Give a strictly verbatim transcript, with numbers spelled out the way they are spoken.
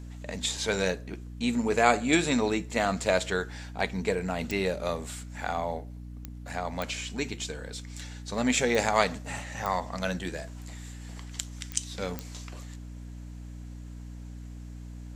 and so that even without using the leak down tester, I can get an idea of how how much leakage there is. So let me show you how I how I'm going to do that. So